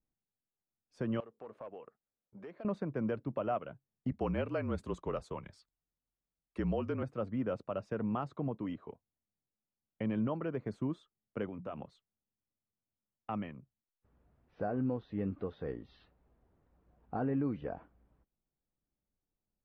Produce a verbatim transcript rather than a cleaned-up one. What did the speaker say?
Señor, por favor, déjanos entender tu palabra y ponerla en nuestros corazones. Que molde nuestras vidas para ser más como tu Hijo. En el nombre de Jesús, preguntamos. Amén. Salmo ciento seis. Aleluya.